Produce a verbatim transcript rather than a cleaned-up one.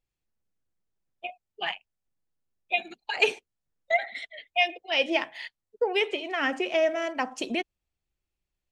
Em cũng vậy, em cũng vậy. Em cũng vậy chị ạ. Không biết chị nào chứ em á, đọc chị biết